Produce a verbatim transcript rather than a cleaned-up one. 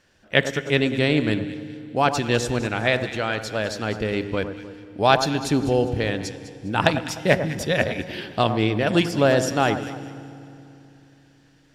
extra inning game, and watching this one, and I had the Giants last night, Dave, but watching the two bullpens night and day, I mean, at least last night,